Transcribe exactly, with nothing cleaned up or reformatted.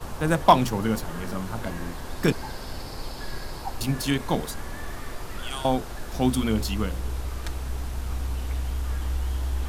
但在棒球这个产业上，他感觉更已经机会够少，你要 hold 住那个机会。